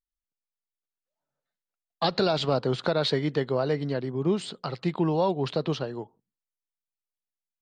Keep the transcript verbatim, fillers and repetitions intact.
Atlas bat euskaraz egiteko ahaleginari buruz artikulu hau gustatu zaigu.